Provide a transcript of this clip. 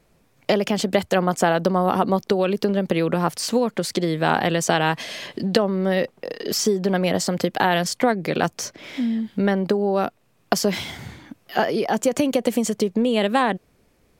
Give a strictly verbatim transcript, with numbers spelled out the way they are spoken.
eller kanske berättar om att så här, de har mått dåligt under en period och haft svårt att skriva, eller så här, de sidorna mer som typ är en struggle, att, mm. men då alltså, att jag tänker att det finns ett typ mervärde